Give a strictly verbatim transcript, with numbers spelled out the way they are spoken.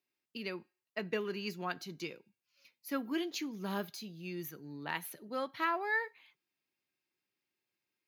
you know, abilities want to do. So wouldn't you love to use less willpower?